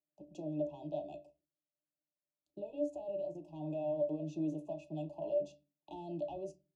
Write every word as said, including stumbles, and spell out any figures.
during the pandemic. Lotus started as a cam girl when she was a freshman in college, and I was